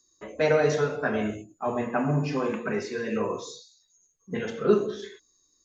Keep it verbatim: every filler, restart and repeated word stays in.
pero eso también aumenta mucho el precio de los, de los productos.